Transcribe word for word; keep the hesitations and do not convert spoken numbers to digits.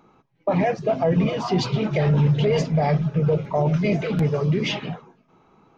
Perhaps the earliest history can be traced back to the cognitive revolution.